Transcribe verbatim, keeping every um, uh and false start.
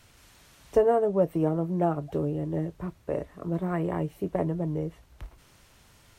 Dyna newyddion ofnadwy yn y papur am y rhai aeth i ben y mynydd.